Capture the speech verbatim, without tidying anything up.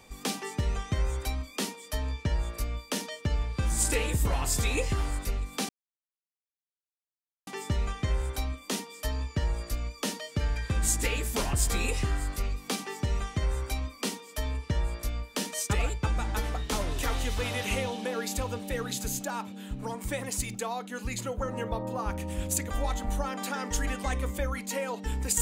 Stay frosty. Stay frosty. Stay. Calculated Hail Marys, tell them fairies to stop. Wrong fantasy, dog, your league's nowhere near my block. Sick of watching prime time treated like a fairy tale. The